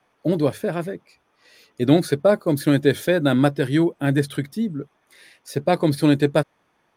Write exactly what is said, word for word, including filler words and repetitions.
on doit faire avec. Et donc, c'est pas comme si on était fait d'un matériau indestructible. C'est pas comme si on n'était pas